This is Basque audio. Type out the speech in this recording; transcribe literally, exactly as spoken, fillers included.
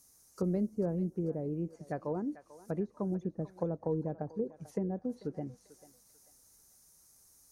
Konbentzio aginpidera iritsitakoan, Parisko Musika Eskolako irakasle izendatu zuten.